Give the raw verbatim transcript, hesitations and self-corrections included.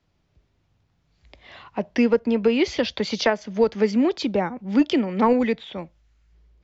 а ты вот не боишься что сейчас вот возьму тебя выкину на улицу